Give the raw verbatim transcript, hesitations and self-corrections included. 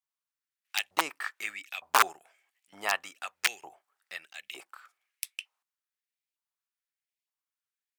Adek ewi aboro nyadi aboro en adek.